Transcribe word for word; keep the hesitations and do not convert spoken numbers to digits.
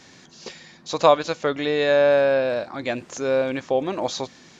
Så tar vi selvfølgelig eh, agentuniformen, og så